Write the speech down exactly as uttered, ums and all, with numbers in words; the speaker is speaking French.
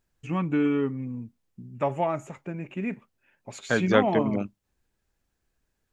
besoin de, d'avoir un certain équilibre. Parce que sinon, euh, Exactement.